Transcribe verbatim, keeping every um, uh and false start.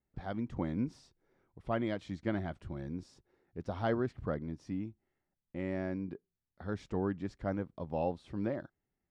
having twins. We're finding out she's going to have twins. It's a high-risk pregnancy, and her story just kind of evolves from there.